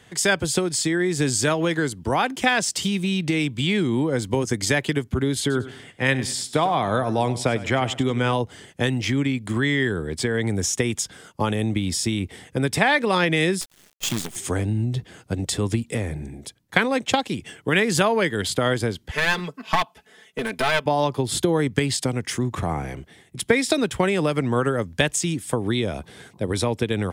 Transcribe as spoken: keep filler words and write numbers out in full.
Next episode series is Zellweger's broadcast T V debut as both executive producer and star alongside Josh Duhamel and Judy Greer. It's airing in the States on N B C. And the tagline is, she's a friend until the end. Kind of like Chucky. Renee Zellweger stars as Pam Hupp in a diabolical story based on a true crime. It's based on the twenty eleven murder of Betsy Faria that resulted in her